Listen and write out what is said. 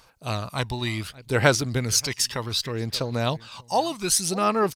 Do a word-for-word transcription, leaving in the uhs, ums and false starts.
Uh, I believe there hasn't been a Styx cover story until now. All of this is in honor of